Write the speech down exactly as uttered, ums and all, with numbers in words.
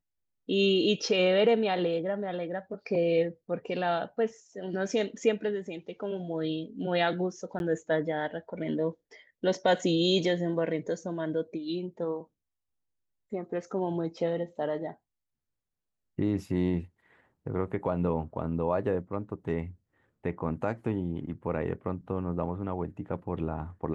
Y, y chévere, me alegra, me alegra porque, porque la, pues uno siem- siempre se siente como muy, muy a gusto cuando está ya recorriendo los pasillos en Barrientos tomando tinto. Siempre es como muy chévere estar allá. Sí, sí, yo creo que cuando, cuando vaya de pronto te, te contacto y, y por ahí de pronto nos damos una vueltica por la, por